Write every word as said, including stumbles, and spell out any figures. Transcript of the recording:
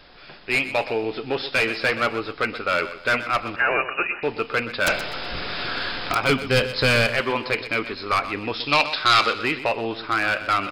The ink bottles must stay the same level as the printer though. Don't have them flood the printer. I hope that uh, everyone takes notice of that. You must not have these bottles higher than